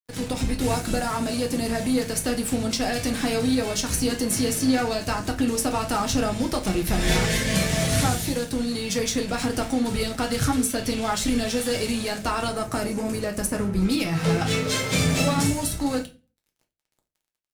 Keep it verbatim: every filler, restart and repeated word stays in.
تحبط أكبر عملية إرهابية تستهدف منشآت حيوية وشخصيات سياسية وتعتقل سبعة عشر متطرفا. حافرة لجيش البحر تقوم بإنقاذ خمسة وعشرين جزائريا تعرض قاربهم إلى تسرب مياه. وموسكو